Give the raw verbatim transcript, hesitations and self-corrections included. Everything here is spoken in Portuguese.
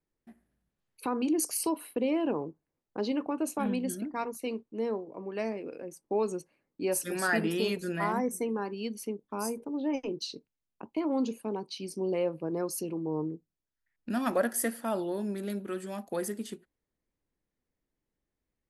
Famílias que sofreram. Imagina quantas famílias Uhum. ficaram sem, né, o- a mulher, a esposa e as- Sem o os filhos sem os marido, né? pais, sem marido, sem pai. Então, gente, até onde o fanatismo leva, né, o ser humano? Não, agora que você falou, me lembrou de uma coisa que, tipo,